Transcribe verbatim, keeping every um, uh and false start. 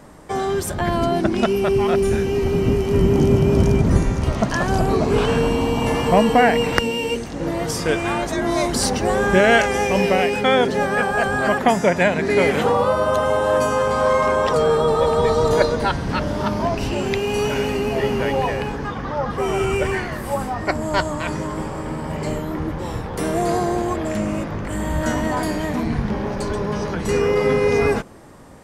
I'm back. That's it. Yeah, I'm back. Curb. I can't go down a curb.